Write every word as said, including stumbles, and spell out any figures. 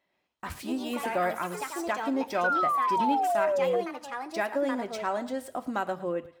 A few years ago, I was stuck in a job that didn't excite me, juggling the challenges of motherhood